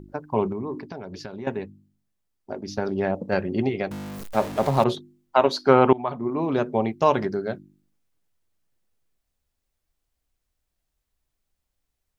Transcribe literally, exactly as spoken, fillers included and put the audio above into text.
kan kalau dulu kita nggak bisa lihat ya, nggak bisa lihat dari ini kan, ap- apa harus harus ke rumah dulu lihat monitor gitu kan.